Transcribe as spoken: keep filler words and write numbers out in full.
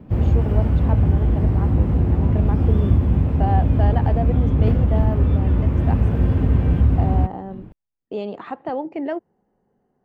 الشغل وانا مش حابه ان انا اتكلم معاكم يعني اتكلم معاكم كل يوم. فلا ده بالنسبه لي ده النكست احسن. يعني حتى ممكن لو